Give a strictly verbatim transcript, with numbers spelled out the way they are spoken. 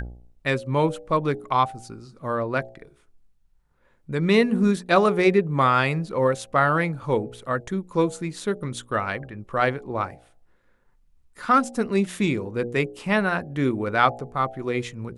as most public offices are elective. The men whose elevated minds or aspiring hopes are too closely circumscribed in private life constantly feel that they cannot do without the population which